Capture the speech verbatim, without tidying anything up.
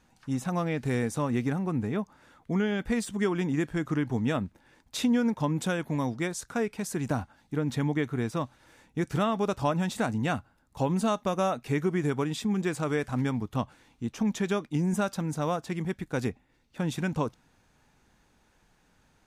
이 상황에 대해서 얘기를 한 건데요. 오늘 페이스북에 올린 이 대표의 글을 보면 친윤 검찰공화국의 스카이캐슬이다. 이런 제목의 글에서 이거 드라마보다 더한 현실 아니냐. 검사 아빠가 계급이 돼버린 신문제 사회의 단면부터 이 총체적 인사 참사와 책임 회피까지 현실은 더